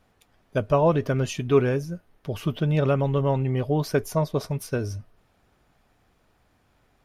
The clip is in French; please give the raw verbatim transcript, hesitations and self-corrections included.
La parole est à Monsieur Dolez, pour soutenir l'amendement numéro sept cent soixante-seize.